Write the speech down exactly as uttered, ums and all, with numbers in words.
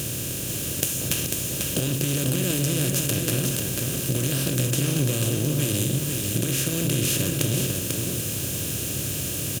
Omupiira gw'erangi ya kitaka guri ahagati y'obubaho bubiri bw'eshonda ishatu.